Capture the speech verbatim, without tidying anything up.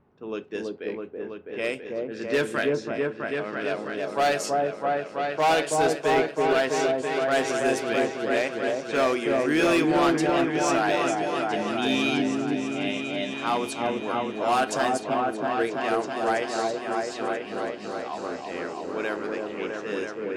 to look this look, big. Look, look, okay? okay? There's a difference. There's a difference. Remember that word. Price, price, price, price. Product's this big, price, price is this big. Okay? So you really want to emphasize the need and how it's going to work. A lot of times people break down price, or whatever the case is.